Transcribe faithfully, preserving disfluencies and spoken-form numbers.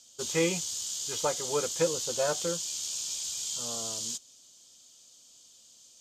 the T, just like it would a pitless adapter. Um,